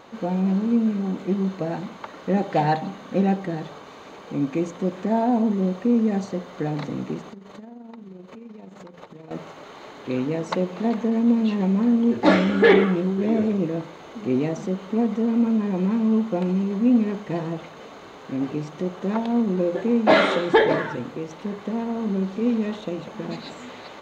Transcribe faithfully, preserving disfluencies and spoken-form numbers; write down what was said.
Era carne, era carne. En questo tavolo que ya se plata, en questo tavolo que ya se plata, que ya se plata la mano a la mano con mi juguera, que ya se plata la mano a la mano con mi vino carne. En questo tavolo que ya se plata, en questo tavolo que ya se plata.